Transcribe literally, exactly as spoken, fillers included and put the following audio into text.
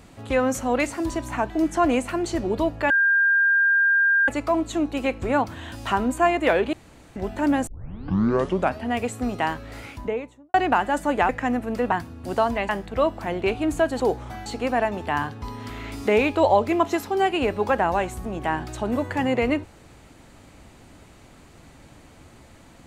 기온 서울이 삼십사 도, 홍천이 삼십오 도까지 껑충 뛰겠고요. 밤사이에도 열기 못하면서 또 나타나겠습니다. 내일 주말을 맞아서 야외하는 분들만 무더운 날씨 않도록 관리에 힘써주시기 바랍니다. 내일도 어김없이 소나기 예보가 나와 있습니다. 전국 하늘에는